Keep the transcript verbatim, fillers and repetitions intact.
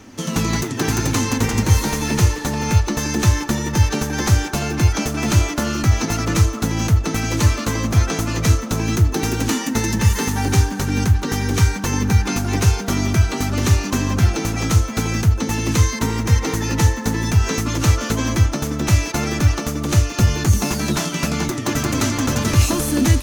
حسنك